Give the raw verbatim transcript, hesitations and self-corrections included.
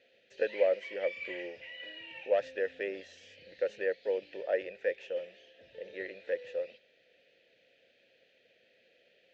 Instead, ones you have to wash their face because they are prone to eye infection and ear infection.